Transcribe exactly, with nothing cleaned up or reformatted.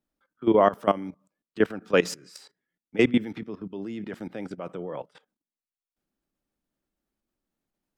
who are from different places, maybe even people who believe different things about the world.